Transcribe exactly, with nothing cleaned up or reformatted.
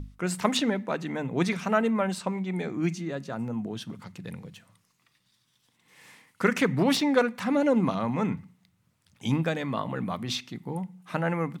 그래서 탐심에 빠지면 오직 하나님만 섬기며 의지하지 않는 모습을 갖게 되는 거죠. 그렇게 무엇인가를 탐하는 마음은 인간의 마음을 마비시키고 하나님을